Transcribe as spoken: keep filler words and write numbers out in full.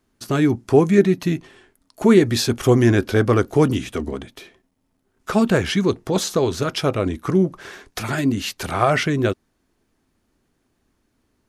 znaju povjeriti koje bi se promjene trebale kod njih dogoditi. Kao da je život postao začarani krug trajnih traženja.